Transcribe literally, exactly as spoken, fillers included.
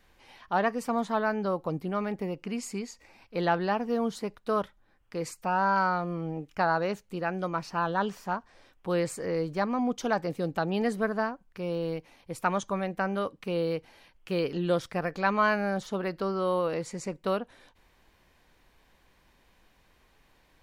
Ahora que estamos hablando continuamente de crisis, el hablar de un sector que está um, cada vez tirando más al alza, pues eh, llama mucho la atención. También es verdad que estamos comentando que, que los que reclaman sobre todo ese sector